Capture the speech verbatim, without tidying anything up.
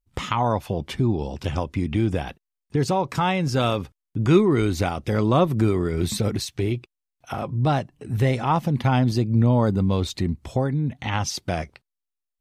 powerful tool to help you do that. There's all kinds of gurus out there, love gurus, so to speak, uh, but they oftentimes ignore the most important aspect